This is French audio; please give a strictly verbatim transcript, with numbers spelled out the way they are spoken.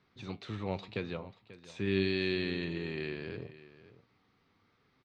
Ils ont toujours un truc à dire. C'est...